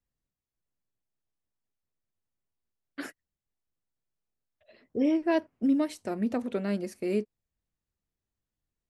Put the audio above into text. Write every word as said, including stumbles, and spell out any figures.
映画見ました？見たことないんですけど、え